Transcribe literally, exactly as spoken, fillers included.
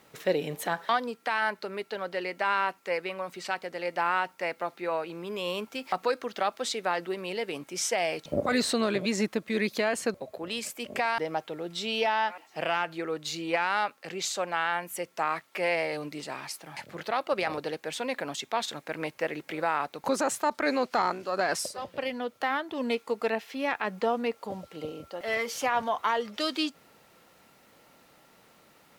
differenza. Ogni tanto mettono delle date, vengono fissate delle date proprio imminenti, ma poi purtroppo si va al duemilaventisei. Quali sono le visite più richieste? Oculistica, dermatologia, radiologia, risonanze, tacche, è un disastro. Purtroppo abbiamo delle persone che non si possono permettere il privato. Cosa sta prenotando adesso? Sto prenotando un'ecografia addome completo. Eh, siamo al dodici